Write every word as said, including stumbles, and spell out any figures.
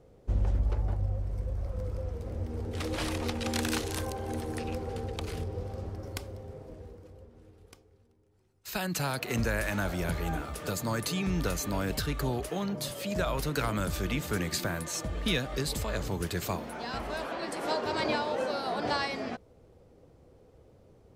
Fantag in der N R W Arena. Das neue Team, das neue Trikot und viele Autogramme für die Phoenix-Fans. Hier ist Feuervogel T V. Ja, Feuervogel T V kann man ja auch äh, online